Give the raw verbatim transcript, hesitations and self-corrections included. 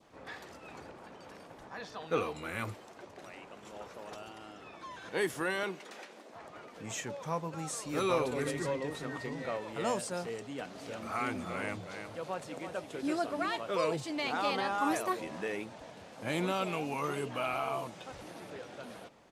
Hello, ma'am. Hey, friend. You should probably see Hello, mister. Hello, sir. Hi, ma'am. You look right foolish in that getup. ¿Cómo está? Ain't nothing to worry about.